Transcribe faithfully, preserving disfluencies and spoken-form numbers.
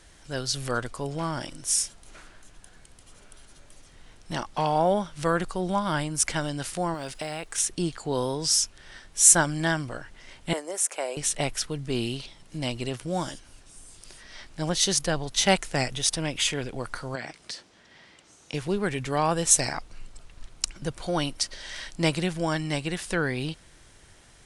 those vertical lines. Now all vertical lines come in the form of x equals some number. And in this case, x would be negative one. Now let's just double check that just to make sure that we're correct. If we were to draw this out, the point negative one, negative three